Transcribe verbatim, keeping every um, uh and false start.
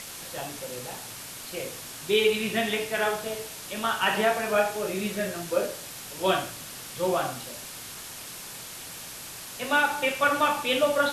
ચાલુ કરેલા છે. બે રિવિઝન લેક્ચર આવશે, એમાં આજે આપણે બાળકો રિવિઝન નંબર એક જોવાનું છે. એમાં પેપરમાં પહેલો પ્રશ્ન